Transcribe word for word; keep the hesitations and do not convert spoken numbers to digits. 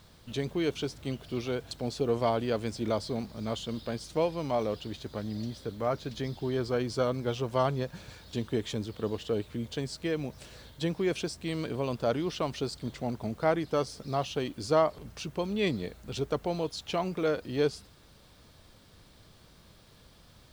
Dziękuję wszystkim, którzy sponsorowali, a więc i Lasom naszym państwowym, ale oczywiście pani minister Beacie dziękuję za jej zaangażowanie. Dziękuję księdzu proboszczowi Chwilczyńskiemu. Dziękuję wszystkim wolontariuszom, wszystkim członkom Caritas naszej za przypomnienie, że ta pomoc ciągle jest